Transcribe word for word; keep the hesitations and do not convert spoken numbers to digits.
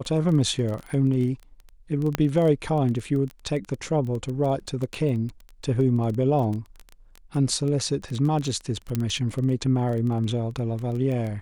Whatever, monsieur, only it would be very kind if you would take the trouble to write to the king, to whom I belong, and solicit his Majesty's permission for me to marry Mademoiselle de la Vallière.